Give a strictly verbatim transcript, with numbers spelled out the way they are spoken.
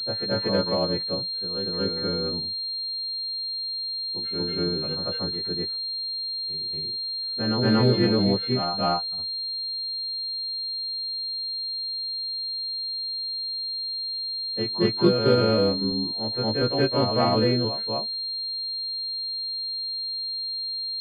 tout à fait d'accord avec toi. C'est vrai que, que faut que je, je, je fasse un petit peu d'effort. Maintenant, maintenant j'ai le motif à, à Écoute, Écoute euh, on peut peut-être en parler une autre fois.